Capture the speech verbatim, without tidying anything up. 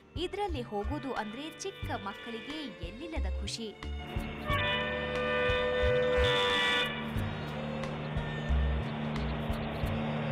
ಇದರಲ್ಲಿ ಹೋಗೋದು ಅಂದ್ರೆ ಚಿಕ್ಕ ಮಕ್ಕಳಿಗೆ ಎಲ್ಲಿಲ್ಲದ ಖುಷಿ.